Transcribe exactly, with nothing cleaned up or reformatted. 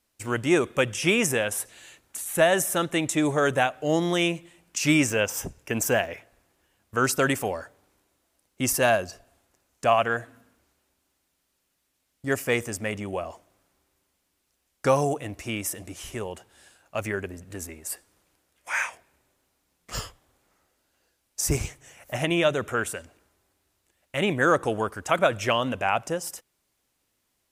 rebuke, but Jesus says something to her that only Jesus can say. Verse thirty-four, he says, "Daughter, your faith has made you well. Go in peace and be healed of your disease." Wow. See, any other person, any miracle worker, talk about John the Baptist.